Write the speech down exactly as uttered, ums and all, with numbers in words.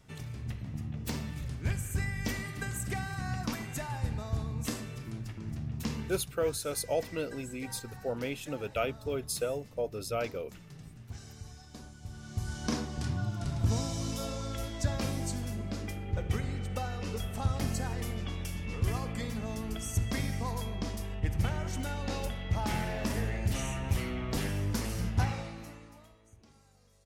This process ultimately leads to the formation of a diploid cell called a zygote.